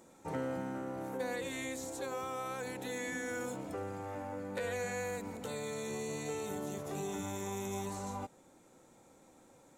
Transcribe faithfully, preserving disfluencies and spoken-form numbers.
face toward you and give you peace.